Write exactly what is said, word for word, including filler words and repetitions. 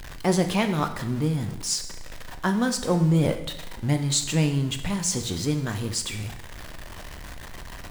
As I cannot condense, I must omit many strange passages in my history.